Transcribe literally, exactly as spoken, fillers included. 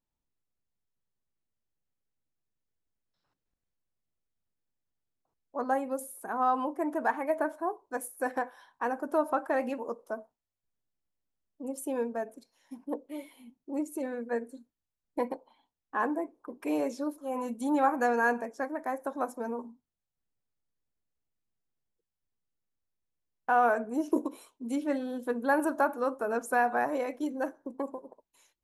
والله بص، هو ممكن تبقى حاجة تافهة بس انا كنت بفكر اجيب قطة. نفسي من بدري. نفسي من بدري. عندك؟ اوكي، شوف يعني اديني واحدة من عندك، شكلك عايز تخلص منهم. اه دي دي في ال... في البلانز بتاعت القطة نفسها بقى، هي اكيد لا.